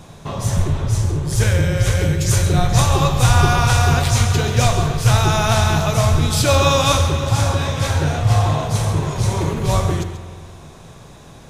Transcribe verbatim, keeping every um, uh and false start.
ذکر لبا وقتی که یا زهرا میشد